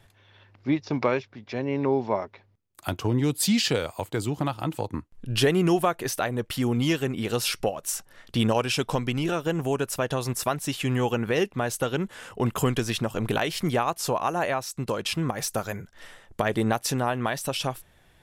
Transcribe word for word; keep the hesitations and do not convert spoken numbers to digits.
wie zum Beispiel Jenny Nowak. Antonio Ziesche auf der Suche nach Antworten. Jenny Nowak ist eine Pionierin ihres Sports. Die nordische Kombiniererin wurde zwanzig zwanzig Junioren-Weltmeisterin und krönte sich noch im gleichen Jahr zur allerersten deutschen Meisterin. Bei den nationalen Meisterschaften